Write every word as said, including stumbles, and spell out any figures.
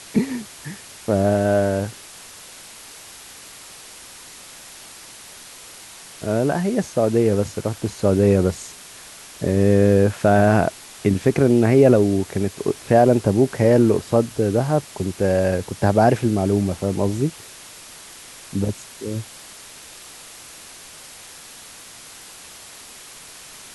ف آه، لا هي السعودية بس، رحت السعودية بس. آه، فالفكرة ان هي لو كانت فعلا تبوك هي اللي قصاد دهب، كنت كنت هبقى عارف المعلومة، فاهم قصدي؟ بس